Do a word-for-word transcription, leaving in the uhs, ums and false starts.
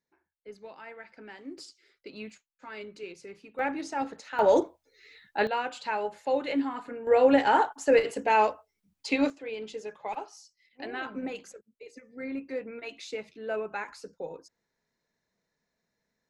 is what I recommend that you try and do. So if you grab yourself a towel, a large towel, fold it in half and roll it up so it's about two or three inches across, and that makes it's a really good makeshift lower back support.